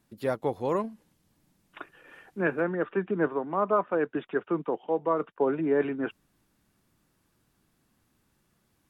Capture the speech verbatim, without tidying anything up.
οικιακό χώρο. Ναι, Θέμη, αυτή την εβδομάδα θα επισκεφτούν το Χόμπαρτ πολλοί Έλληνες